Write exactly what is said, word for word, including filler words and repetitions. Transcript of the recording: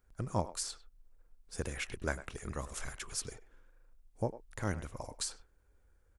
"An ox," said Ashley blankly and rather fatuously. "What kind of ox?"